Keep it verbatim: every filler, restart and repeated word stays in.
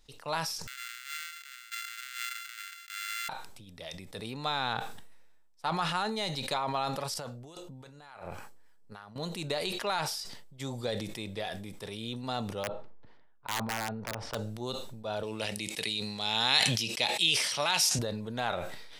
ikhlas tidak diterima. Sama halnya jika amalan tersebut benar namun tidak ikhlas juga tidak diterima, bro. Amalan tersebut barulah diterima jika ikhlas dan benar.